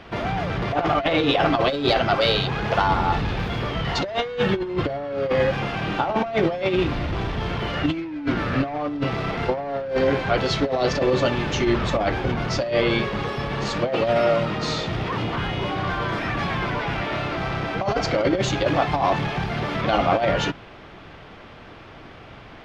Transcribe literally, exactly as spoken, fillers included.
Out of my way, out of my way, out of my way. Stay you there. Out of my way. You non-bro. I just realized I was on YouTube, so I couldn't say swear words. Oh, let's go. Yoshi, get in my path. Get out of my way, I should.